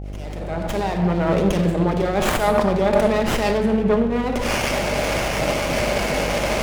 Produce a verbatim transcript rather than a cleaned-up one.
A családban a, inkább ez a magyar szak, magyar tanárság az, ami dominált.